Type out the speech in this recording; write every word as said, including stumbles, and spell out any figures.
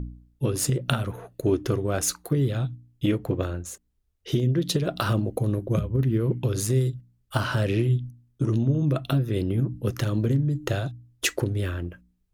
oze aha rukuuto rwa square y'okubanza hindukira aha mukono gwa buryo oze ahari Lumumba Avenue otambure mita kikumi ana